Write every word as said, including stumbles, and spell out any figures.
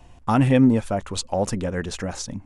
On him the effect was altogether distressing.